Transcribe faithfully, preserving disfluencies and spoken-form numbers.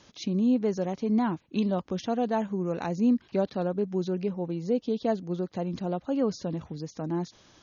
چینی وزارت نفت این لاک‌پشت‌ها را در هورالعظیم یا تالاب بزرگ هویزه که یکی از بزرگترین تالاب‌های استان خوزستان است